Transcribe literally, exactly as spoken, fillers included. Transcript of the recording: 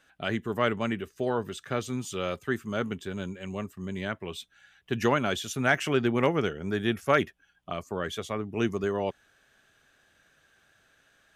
Uh, he provided money to four of his cousins, uh, three from Edmonton and, and one from Minneapolis, to join ISIS. And actually, they went over there and they did fight uh, for ISIS. I believe they were all